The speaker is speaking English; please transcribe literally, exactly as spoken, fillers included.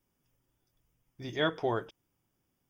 The airport.